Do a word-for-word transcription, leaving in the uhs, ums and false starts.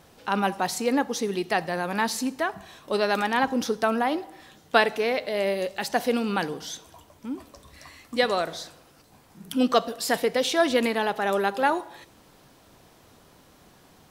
amb el pacient la possibilitat de demanar cita o de demanar la consulta online perquè està fent un mal ús. Llavors, un cop s'ha fet això, genera la paraula clau